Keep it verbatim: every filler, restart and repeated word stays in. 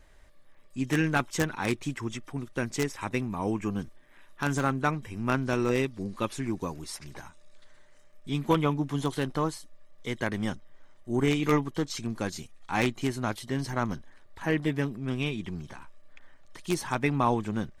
이들을 납치한 아이티 조직폭력단체 사백 마오조는 한 사람당 백만 달러의 몸값을 요구하고 있습니다. 인권연구분석센터에 따르면 올해 일월부터 지금까지 아이티에서 납치된 사람은 팔백 명에 이릅니다. 특히 사백 마오조는